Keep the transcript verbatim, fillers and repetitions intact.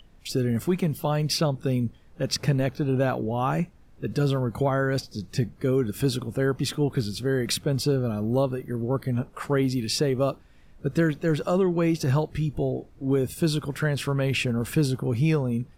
And if we can find something that's connected to that why, that doesn't require us to, to go to physical therapy school because it's very expensive, and I love that you're working crazy to save up. But there's there's other ways to help people with physical transformation or physical healing